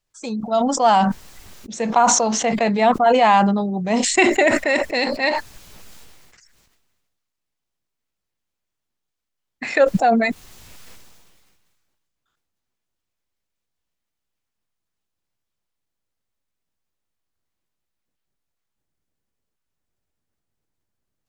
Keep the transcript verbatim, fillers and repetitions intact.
Sim, vamos lá. Você passou, você foi bem avaliado no Uber. Eu também.